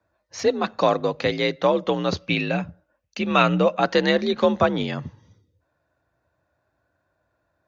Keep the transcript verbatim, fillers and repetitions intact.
Se m'accorgo che gli hai tolto una spilla, ti mando a tenergli compagnia.